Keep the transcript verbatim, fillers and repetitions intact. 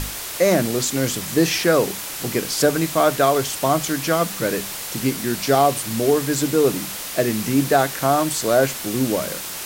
And listeners of this show will get a seventy-five dollars sponsored job credit to get your jobs more visibility at Indeed.com slash Blue Wire.